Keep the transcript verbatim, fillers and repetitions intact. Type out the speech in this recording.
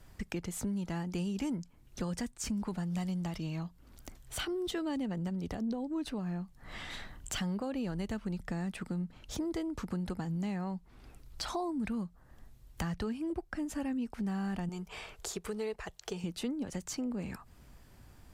듣게 됐습니다. 내일은 여자친구 만나는 날이에요. 삼 주 만에 만납니다. 너무 좋아요. 장거리 연애다 보니까 조금 힘든 부분도 많나요. 처음으로 나도 행복한 사람이구나 라는 기분을 받게 해준 여자친구예요.